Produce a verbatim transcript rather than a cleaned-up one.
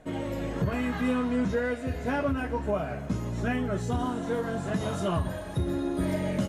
Plainfield, New Jersey Tabernacle Choir. Sing the song, children, sing your song.